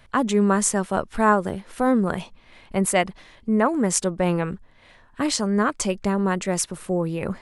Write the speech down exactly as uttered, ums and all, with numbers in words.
I drew myself up proudly, firmly, and said, "No, Mister Bingham, I shall not take down my dress before you.